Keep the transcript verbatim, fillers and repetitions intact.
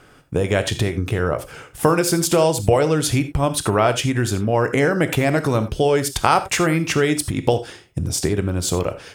They got you taken care of. Furnace installs, boilers, heat pumps, garage heaters, and more. Air Mechanical employs top-trained tradespeople in the state of Minnesota.